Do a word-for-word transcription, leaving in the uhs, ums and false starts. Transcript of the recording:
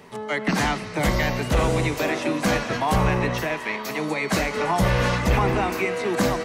Working out, tuck at the store when you better shoes at the mall and the traffic on your way back to home. One time getting too comfortable.